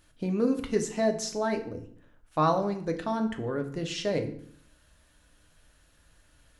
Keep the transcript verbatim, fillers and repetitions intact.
He moved his head slightly, following the contour of this shape.